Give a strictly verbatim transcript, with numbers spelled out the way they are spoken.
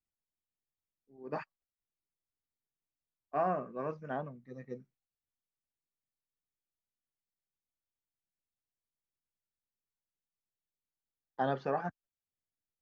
وده اه ده غصب عنهم كده كده. انا بصراحه